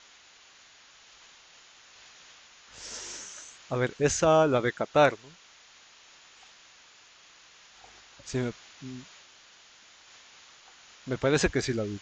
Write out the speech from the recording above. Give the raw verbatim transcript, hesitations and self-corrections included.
A ver, esa la de Qatar, ¿no? Sí, me, me parece que sí la vi.